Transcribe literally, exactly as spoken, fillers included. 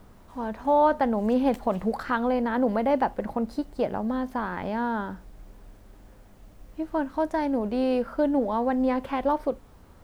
ขอโทษแต่หนูมีเหตุผลทุกครั้งเลยนะหนูไม่ได้แบบเป็นคนขี้เกียจแล้วมาสายอ่ะพี่เฟิร์นเข้าใจหนูดีคือหนูอะวันนี้แคสรอบสุด